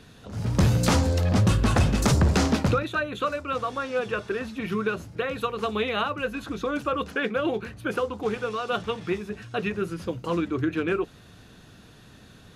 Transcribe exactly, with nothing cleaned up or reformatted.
Então é isso aí, só lembrando, amanhã, dia treze de julho, às dez horas da manhã, abre as inscrições para o treinão especial do Corrida no Ar da Rambase, Adidas de São Paulo e do Rio de Janeiro.